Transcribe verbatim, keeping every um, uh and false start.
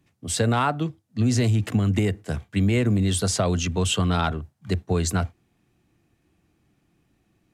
No Senado, Luiz Henrique Mandetta, primeiro ministro da Saúde de Bolsonaro, depois na